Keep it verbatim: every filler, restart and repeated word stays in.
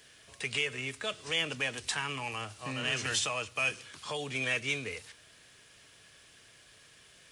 together, you've got round about a tonne on, a, on mm, an average-sized boat holding that in there.